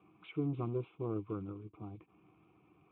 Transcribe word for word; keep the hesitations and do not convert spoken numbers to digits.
"Six rooms on this floor," Bruno replied.